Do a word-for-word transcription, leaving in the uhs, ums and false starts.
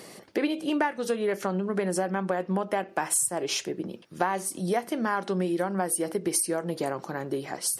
ببینید این برگزاری رفراندوم رو به نظر من باید ما در بسترش ببینیم. وضعیت مردم ایران وضعیت بسیار نگران کننده ای هست.